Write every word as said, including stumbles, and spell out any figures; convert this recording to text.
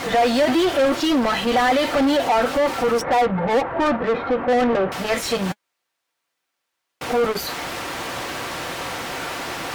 र यदि एउटी महिलाले पनि अर्को पुरुषलाई भोगको दृष्टिकोणले हेर्छिन्, पुरुष